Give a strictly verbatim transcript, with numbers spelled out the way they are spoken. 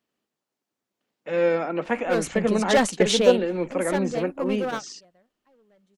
آآ أنا فاكر أنا مش Rose فاكر منّه continues حاجات just for كتيرة جدًا، shade, لإنّي and متفرّج عليه من someday زمان when we أوي، go out بس together, I will lend you